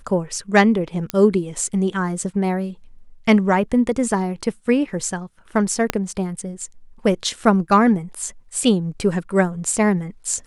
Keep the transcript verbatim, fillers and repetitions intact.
course rendered him odious in the eyes of Mary, and ripened the desire to free herself from circumstances which from garments seemed to have grown cerements.